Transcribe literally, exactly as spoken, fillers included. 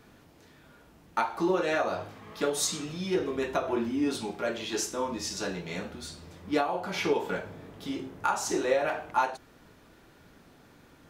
A clorela, que auxilia no metabolismo para a digestão desses alimentos, e a alcachofra, que acelera a